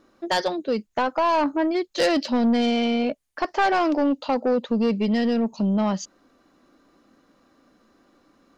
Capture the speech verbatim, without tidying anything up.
달 정도 있다가 한 일주일 전에 카타르 항공 타고 독일 뮌헨으로 건너왔어요.